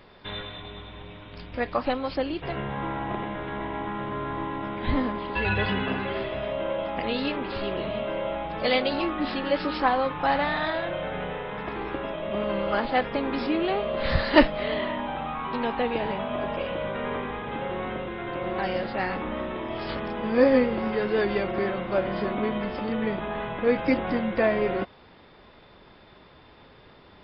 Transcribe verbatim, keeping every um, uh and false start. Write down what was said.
Recogemos el ítem. Anillo invisible. El anillo invisible es usado para um, hacerte invisible y no te violen. Ok. Ay, o sea. Ay, yo sabía que era para hacerme invisible. Ay, qué tonta eres.